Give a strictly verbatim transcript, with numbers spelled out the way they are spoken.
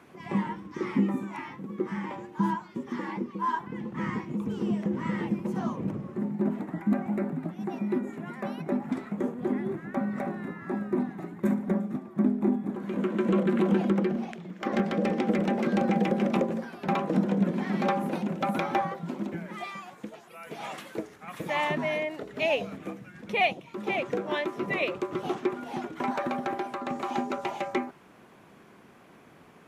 Seven, eight. Kick, kick. One, two, three.